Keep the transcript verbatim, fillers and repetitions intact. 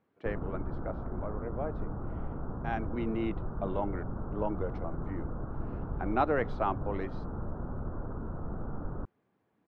table and discussing about revising. And we need a longer, longer term view. Another example is